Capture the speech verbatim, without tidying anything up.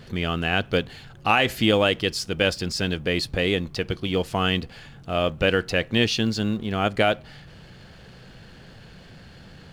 me on that, but I feel like it's the best incentive-based pay, and typically you'll find uh, better technicians. And you know, I've got